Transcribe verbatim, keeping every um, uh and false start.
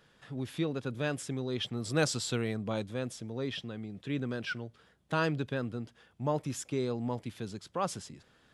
we feel that advanced simulation is necessary, and by advanced simulation I mean three-dimensional, time-dependent, multi-scale, multi-physics processes.